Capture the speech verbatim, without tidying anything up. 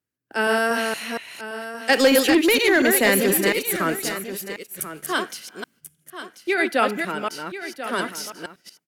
Uh, uh, at least you admit you're a misunderstood cunt. Cunt. Cunt. You're a dumb cunt. You're a dumb cunt.